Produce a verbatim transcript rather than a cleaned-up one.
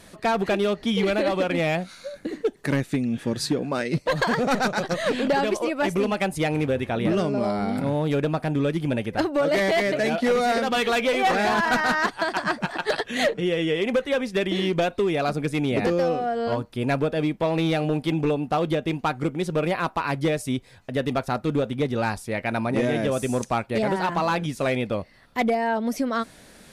Kak, bukan Yoki, gimana kabarnya? Craving for siomay. Udah habis nih pasti. Eh, belum makan siang nih berarti kalian? Belum lah. Oh, ya udah makan dulu aja gimana kita? Oke, oh, oke, okay, okay, thank you. Kita balik lagi ya. Iya iya, ini berarti habis dari Batu ya, langsung ke sini ya. Betul. Oke, nah buat people nih yang mungkin belum tahu Jatim Park Group ini sebenarnya apa aja sih? Jatim Park satu, dua, tiga jelas ya kan namanya, yes. Jawa Timur Park ya. Kan, yeah. Terus apa lagi selain itu? Ada museum